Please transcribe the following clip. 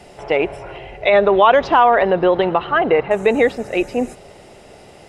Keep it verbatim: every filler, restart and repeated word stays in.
States, and the water tower and the building behind it have been here since eighteen